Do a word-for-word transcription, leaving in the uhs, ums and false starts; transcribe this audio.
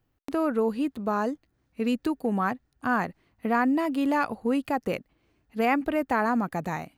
ᱫᱚ ᱨᱳᱦᱤᱛ ᱵᱟᱞ, ᱨᱤᱛᱩ ᱠᱩᱢᱟᱨ ᱟᱨ ᱨᱟᱱᱱᱟ ᱜᱤᱞᱟᱜ ᱦᱩᱭ ᱠᱟᱛᱮᱫ ᱨᱮᱢᱯ ᱨᱮ ᱛᱟᱲᱟᱢ ᱟᱠᱟᱫᱟᱭ ᱾